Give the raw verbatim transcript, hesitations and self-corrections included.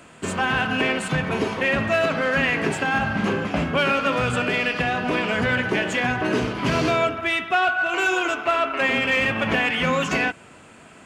Sliding and slipping till the wreck could stop. Well, there wasn't any doubt when I heard it catch out. Come on, bebop, a little bop, ain't it but daddy yours, yeah.